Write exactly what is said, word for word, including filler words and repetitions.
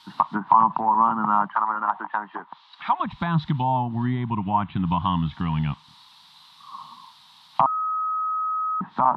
the Final Four run and uh, trying to win a national championship. How much basketball were you able to watch in the Bahamas growing up? Uh, start